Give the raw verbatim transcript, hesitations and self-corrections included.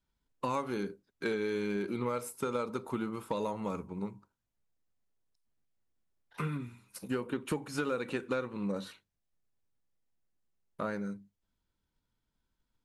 Abi e, üniversitelerde kulübü falan var bunun. Yok yok, çok güzel hareketler bunlar. Aynen.